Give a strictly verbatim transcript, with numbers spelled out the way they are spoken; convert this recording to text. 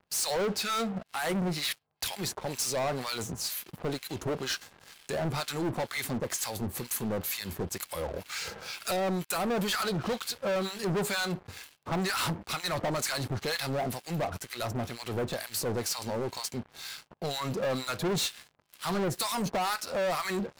sollte eigentlich, ich traue mich es kaum zu sagen, weil es ist völlig utopisch, der Amp hat eine U V P von sechstausendfünfhundertvierundvierzig Euro. Ähm, da haben wir natürlich alle geguckt, ähm, insofern haben die, haben die noch damals gar nicht bestellt, haben wir einfach unbeachtet gelassen nach dem Motto, welcher Amp soll sechstausend Euro kosten. Und ähm, natürlich haben wir jetzt doch am Start, äh, haben ihn